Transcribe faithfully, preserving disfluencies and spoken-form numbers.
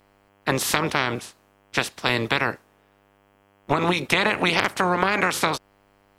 and sometimes just plain bitter. When we get it, we have to remind ourselves